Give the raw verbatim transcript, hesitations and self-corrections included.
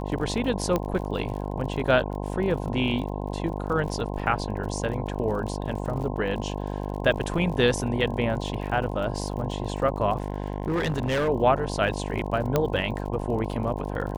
She proceeded so quickly, when she got free of the two currents of passengers setting towards and from the bridge, that between this and the advance she had of us, when she struck off, we were in the narrow waterside street by Millbank before we came up with her.